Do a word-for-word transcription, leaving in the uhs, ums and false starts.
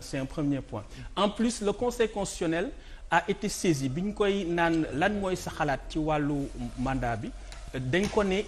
C'est un premier point. En plus, le Conseil constitutionnel a été saisi bi ñu koy naan lan mooy sa xalaat ci wàllu mandat bi dañ ko ne